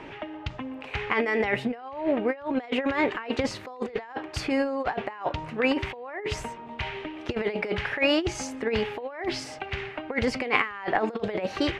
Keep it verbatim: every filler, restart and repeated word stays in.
And then there's no real measurement. I just fold it up to about three-fourths. Give it a good crease, three-fourths. We're just gonna add a little bit of heat